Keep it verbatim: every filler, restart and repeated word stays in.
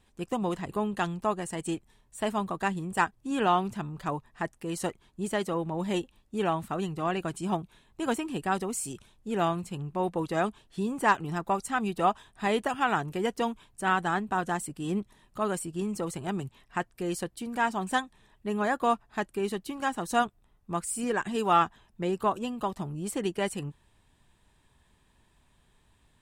亦都冇提供更多嘅細節。西方國家譴責伊朗尋求核技術以製造武器，伊朗否認咗呢個指控。呢個星期較早時，伊朗情報部長譴責聯合國參與咗喺德黑蘭嘅一宗炸彈爆炸事件，該個事件造成一名核技術專家喪生，另外一個核技術專家受傷。莫斯勒希話，美國、英國同以色列嘅情